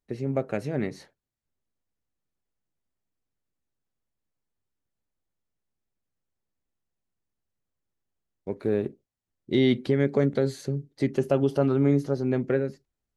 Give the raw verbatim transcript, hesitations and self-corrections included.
Estoy sin vacaciones. Ok. ¿Y qué me cuentas si te está gustando administración de empresas?